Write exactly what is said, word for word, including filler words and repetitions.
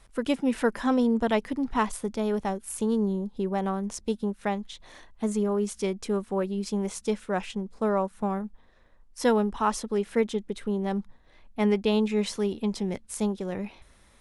"Forgive me for coming, but I couldn't pass the day without seeing you," he went on, speaking French, as he always did, to avoid using the stiff Russian plural form, so impossibly frigid between them, and the dangerously intimate singular.